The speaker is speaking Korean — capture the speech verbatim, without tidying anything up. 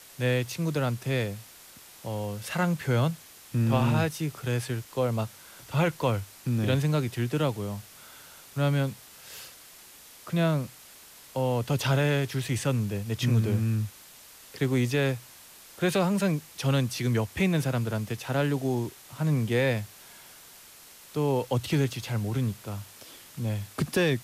내 친구들한테 어, 사랑 표현 음. 더 하지 그랬을 걸 막 더 할 걸 네. 이런 생각이 들더라고요. 그러면 그냥 어, 더 잘해줄 수 있었는데 내 친구들 음. 그리고 이제 그래서 항상 저는 지금 옆에 있는 사람들한테 잘하려고 하는 게 또 어떻게 될지 잘 모르니까 네. 그때